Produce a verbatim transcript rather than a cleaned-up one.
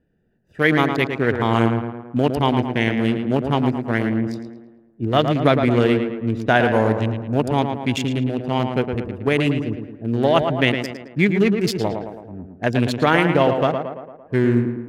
Three-month extra at home, more time with family, more time with friends. He loves his rugby league in his state of origin, more time for fishing and more time for people's weddings and, and life events. You've lived this life as an Australian golfer who